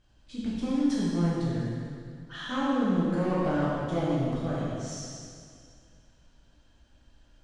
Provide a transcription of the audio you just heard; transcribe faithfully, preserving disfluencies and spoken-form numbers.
He began to wonder how he would go about getting a place.